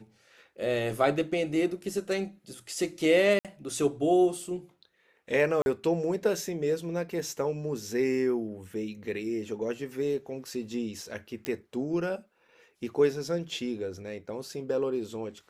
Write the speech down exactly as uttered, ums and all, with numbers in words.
É, vai depender do que você tá, em- do que você quer, do seu bolso. É, não, eu tô muito assim mesmo na questão museu, ver igreja. Eu gosto de ver, como que se diz, arquitetura e coisas antigas, né? Então, assim, Belo Horizonte,